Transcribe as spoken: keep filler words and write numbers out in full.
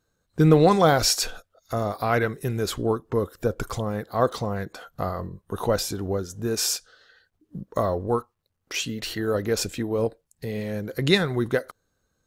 Then the one last uh, item in this workbook that the client, our client, um, requested was this uh, worksheet here, I guess, if you will. And again, we've got